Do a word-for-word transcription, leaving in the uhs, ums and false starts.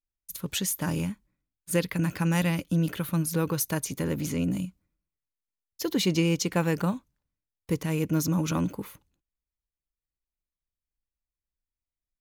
Przystaje, zerka na kamerę i mikrofon z logo stacji telewizyjnej. Co tu się dzieje ciekawego? Pyta jedno z małżonków.